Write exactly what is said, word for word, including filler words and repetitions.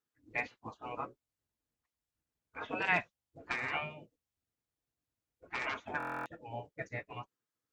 বেশ পছন্দ। আসলে গান গান শুনে মানুষের মুডকে যে কোনো